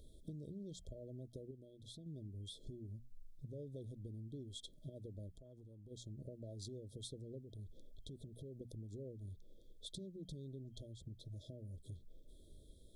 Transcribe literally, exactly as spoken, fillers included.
In the English Parliament there remained some members who, though they had been induced, either by private ambition or by zeal for civil liberty, to concur with the majority, still retained an attachment to the hierarchy.